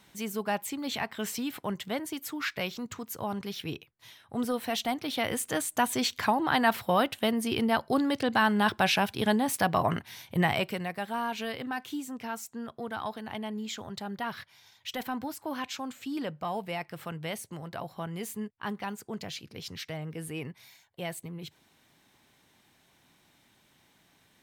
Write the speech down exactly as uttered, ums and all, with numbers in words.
sie sogar ziemlich aggressiv und wenn sie zustechen, tut's ordentlich weh. Umso verständlicher ist es, dass sich kaum einer freut, wenn sie in der unmittelbaren Nachbarschaft ihre Nester bauen. In der Ecke in der Garage, im Markisenkasten oder auch in einer Nische unterm Dach. Stefan Busko hat schon viele Bauwerke von Wespen und auch Hornissen an ganz unterschiedlichen Stellen gesehen. Er ist nämlich